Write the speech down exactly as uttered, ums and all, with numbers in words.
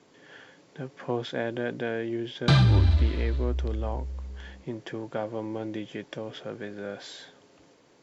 The post added that users would be able to log into government digital services.